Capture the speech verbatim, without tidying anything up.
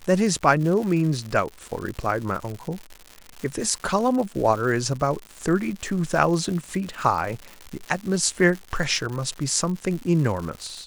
"That is by no means doubtful," replied my uncle. "If this column of water is about thirty-two thousand feet high, the atmospheric pressure must be something enormous.